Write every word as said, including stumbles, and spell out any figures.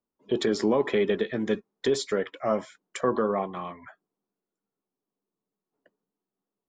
It is located in the district of Tuggeranong.